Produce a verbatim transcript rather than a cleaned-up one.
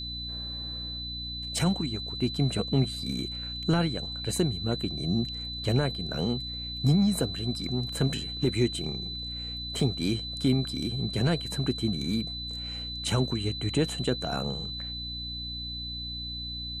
창구리의 구대 김정은이 라리양 레서 미마게닌 야나기낭 닌니점 링기 참지 레뷰징 팅디 김기 야나기 참지티니 창구리의 뒤제 천자당